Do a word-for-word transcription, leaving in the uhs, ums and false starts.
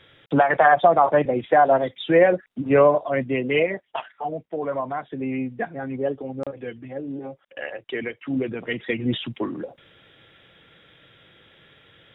La réparation est en train d'être faite à l'heure actuelle. Il y a un délai. Par contre, pour le moment, c'est les dernières nouvelles qu'on a de Bell, là, euh, que le tout là, devrait être réglé sous peu. Là.